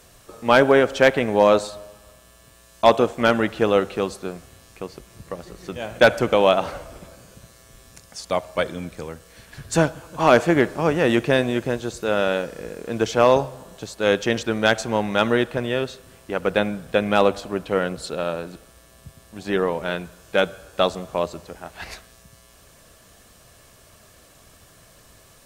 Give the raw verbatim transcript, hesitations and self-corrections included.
My way of checking was out of memory killer kills the kills the process. So yeah. that took a while. Stopped by um killer. So oh, I figured oh yeah you can you can just uh, in the shell just uh, change the maximum memory it can use. Yeah, but then then malloc returns uh, zero, and that doesn't cause it to happen.